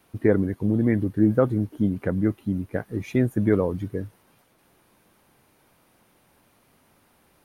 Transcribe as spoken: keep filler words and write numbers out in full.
Un termine comunemente utilizzato in chimica, biochimica e scienze biologiche.